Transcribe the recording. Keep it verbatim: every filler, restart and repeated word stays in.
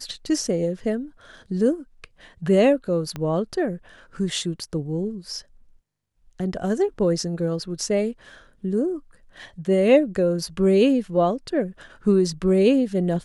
to say of him, "Look, there goes Walter, who shoots the wolves." And other boys and girls would say, "Look, there goes brave Walter, who is brave enough